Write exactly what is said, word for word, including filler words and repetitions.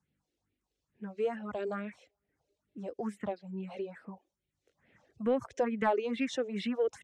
No v jeho ranách je uzdravenie hriechov. Boh, ktorý dal Ježišovi život v